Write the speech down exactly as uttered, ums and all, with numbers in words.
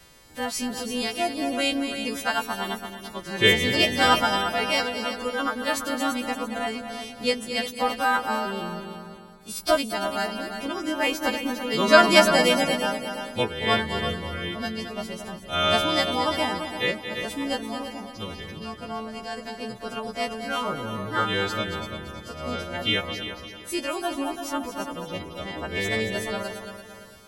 Però sintonia aquest moment, dius t'agafarà. Escolta, t'agafarà, perquè el programa en gastronòmica com ràdio i ens porta històric de la ràdio, que no vol dir res històric masculí. Jordi Estadella. Molt bé, molt bé, molt bé. Com hem vist la festa? T'has mullat molt o què? Eh? T'has mullat molt o què? No, gens. No, que no m'ha dit que han tingut quatre goteros. No, no, no, ja estan, ja estan. Aquí ja no. Sí, trobo que els grups s'han portat prou bé, per aquesta nit de celebració.